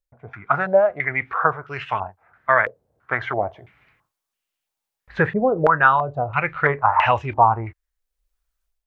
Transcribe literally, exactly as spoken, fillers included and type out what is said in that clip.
Other than that, you're going to be perfectly fine. All right, thanks for watching. So if you want more knowledge on how to create a healthy body,